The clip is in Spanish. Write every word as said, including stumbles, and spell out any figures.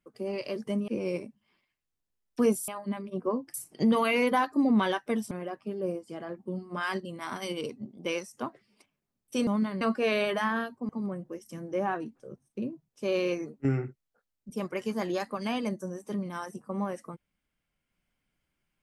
que él tenía que, pues, tenía un amigo, no era como mala persona, no era que le deseara algún mal ni nada de, de esto, sino no, no, que era como, como en cuestión de hábitos, ¿sí? Que Mm, siempre que salía con él, entonces terminaba así como descontrolado.